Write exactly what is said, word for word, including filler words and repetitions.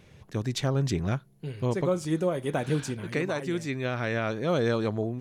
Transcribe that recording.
有啲 challenging 啦。嗯，即係嗰陣時都係幾大挑戰啊！幾大挑戰㗎，係啊，因為又又冇